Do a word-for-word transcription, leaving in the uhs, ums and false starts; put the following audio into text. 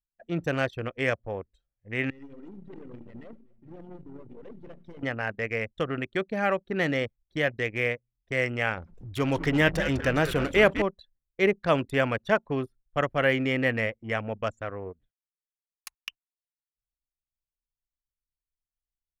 International Airport rĩrĩ rĩingĩrĩro inene rĩa mũndũ wothe ũraingĩra Kenya na ndege tondũ nĩkĩo kĩharo kĩnene kĩa ndege Kenya. Jomo Kenyatta International Airport ĩrĩ kaunti ya Machakos, barabara-inĩ nene ya Mombasa Road.